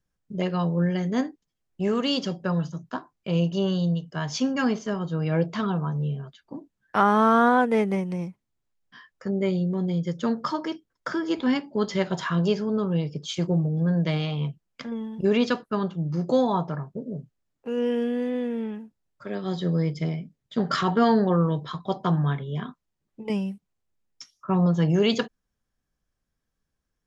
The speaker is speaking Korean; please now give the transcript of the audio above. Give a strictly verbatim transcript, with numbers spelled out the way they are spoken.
내가 원래는 유리 젖병을 썼다? 애기니까 신경이 쓰여가지고 열탕을 많이 해가지고. 아, 네네네. 근데 이번에 이제 좀 크기, 크기도 했고, 제가 자기 손으로 이렇게 쥐고 먹는데, 음, 유리 젖병은 좀 무거워하더라고. 음, 그래가지고 이제 좀 가벼운 걸로 바꿨단 말이야. 네. 그러면서 유리